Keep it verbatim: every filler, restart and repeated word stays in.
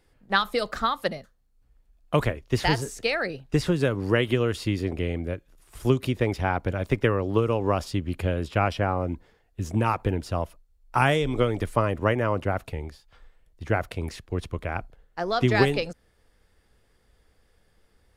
not feel confident. Okay, this That's was That's scary. This was a regular season game that fluky things happened. I think they were a little rusty because Josh Allen has not been himself. I am going to find right now on DraftKings, the DraftKings Sportsbook app. I love DraftKings.